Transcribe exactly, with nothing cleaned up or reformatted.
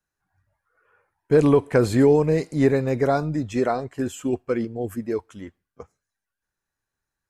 Per l'occasione Irene Grandi gira anche il suo primo videoclip.